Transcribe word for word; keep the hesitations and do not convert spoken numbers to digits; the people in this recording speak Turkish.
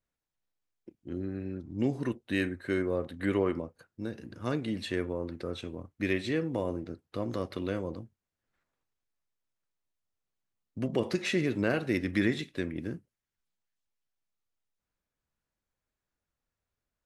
Ee, Nuhrut diye bir köy vardı. Güroymak. Ne, hangi ilçeye bağlıydı acaba? Birecik'e mi bağlıydı? Tam da hatırlayamadım. Bu batık şehir neredeydi? Birecik'te miydi?